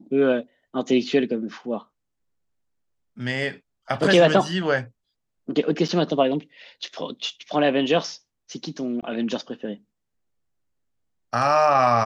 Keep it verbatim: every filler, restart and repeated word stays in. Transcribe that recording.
peu euh, intellectuel comme foire. Mais après, okay, je attends. me dis, ouais. Ok, autre question maintenant, par exemple. Tu prends, tu, tu prends l'Avengers, c'est qui ton Avengers préféré? Ah,